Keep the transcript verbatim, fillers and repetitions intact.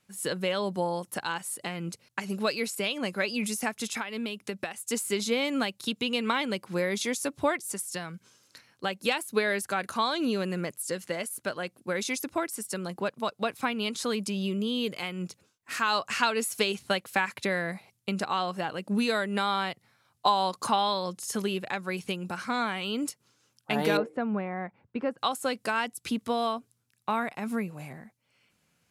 available to us. And I think what you're saying, like, right, you just have to try to make the best decision, like keeping in mind, like, where's your support system? Like, yes, where is God calling you in the midst of this? But like, where's your support system? Like, what what what financially do you need? And how how does faith like factor into all of that? Like, we are not all called to leave everything behind and right. go somewhere, because also like God's people are everywhere.